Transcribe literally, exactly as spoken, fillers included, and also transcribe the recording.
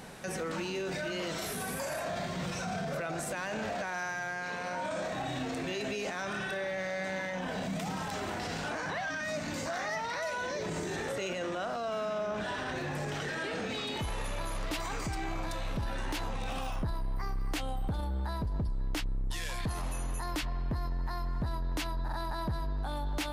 That's a real gift from Santa, baby Amber. Hi, hi. Say hello.